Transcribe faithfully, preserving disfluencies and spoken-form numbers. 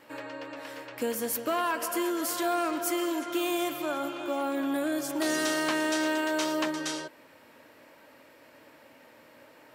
'Cause the spark's too strong to give up on us now.